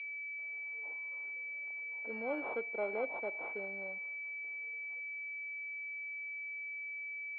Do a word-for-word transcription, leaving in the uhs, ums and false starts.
ты можешь отправлять сообщения